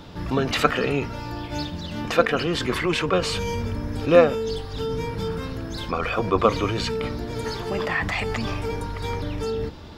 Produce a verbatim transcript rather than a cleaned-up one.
ما انت فاكره ايه؟ انت فاكره الرزق فلوسه بس؟ لا، ما هو الحب برضه رزق. وانت هتحبني؟